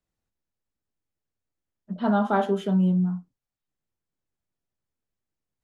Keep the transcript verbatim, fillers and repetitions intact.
它能发出声音吗？